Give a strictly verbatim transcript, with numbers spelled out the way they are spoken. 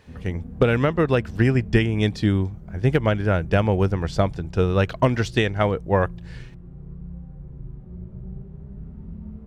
working. But I remember like really digging into, I think I might have done a demo with him or something to like understand how it worked.